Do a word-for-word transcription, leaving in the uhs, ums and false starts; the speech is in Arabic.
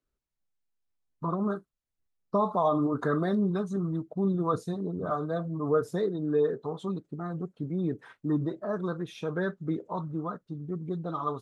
برامج طبعا، وكمان لازم يكون لوسائل الاعلام، وسائل التواصل الاجتماعي دور كبير، لان اغلب الشباب بيقضي وقت كبير جدا على